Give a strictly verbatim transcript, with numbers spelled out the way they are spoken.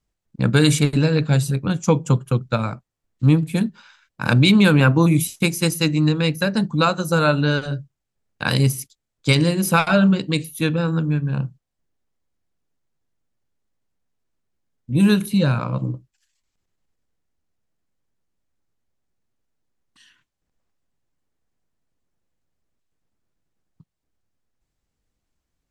Ya böyle şeylerle karşılaşmak çok çok çok daha mümkün. Ha, bilmiyorum ya, bu yüksek sesle dinlemek zaten kulağa da zararlı. Yani kendilerini sağır mı etmek istiyor, ben anlamıyorum ya. Gürültü ya Allah.